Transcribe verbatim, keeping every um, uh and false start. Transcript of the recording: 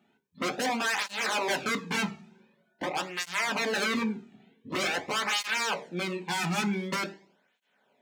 فثم أيها الأحبة وأن هذا العلم يعتبر من أهم